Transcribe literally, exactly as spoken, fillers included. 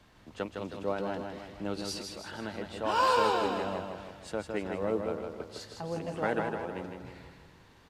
Jumped onto dry land, and there was a six-foot hammerhead shark circling, uh, circling her over. It's I incredible. I mean,